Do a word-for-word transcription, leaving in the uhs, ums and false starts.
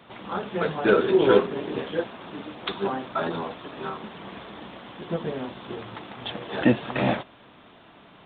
But still, it should. I know. No. There's nothing else to do. It's